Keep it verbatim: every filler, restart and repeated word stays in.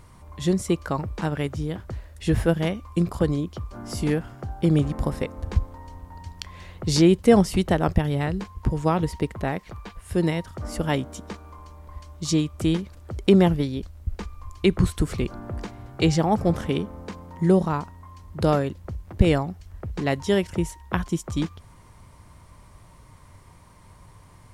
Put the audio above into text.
je ne sais quand, à vrai dire, je ferai une chronique sur Émilie Prophète. J'ai été ensuite à l'Impérial pour voir le spectacle Fenêtre sur Haïti. J'ai été émerveillée, époustouflée, et j'ai rencontré Laura Doyle-Péan, la directrice artistique